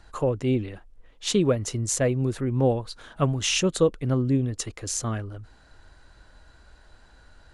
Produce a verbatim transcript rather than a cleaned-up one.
Cordelia. She went insane with remorse and was shut up in a lunatic asylum.